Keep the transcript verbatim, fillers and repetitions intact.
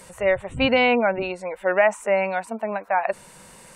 say for feeding, or they're using it for resting or something like that.